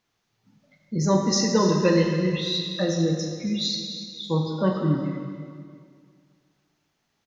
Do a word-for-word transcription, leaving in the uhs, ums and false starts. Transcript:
Les antécédents de Valerius Asiaticus sont inconnus.